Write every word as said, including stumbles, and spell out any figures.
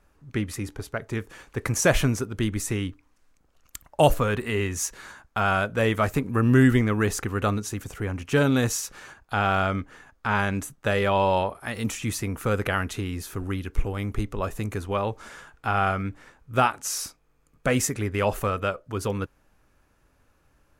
B B C's perspective. The concessions that the B B C offered is uh, they've, I think, removing the risk of redundancy for three hundred journalists, um, and they are introducing further guarantees for redeploying people, I think, as well. Um, that's basically the offer that was on the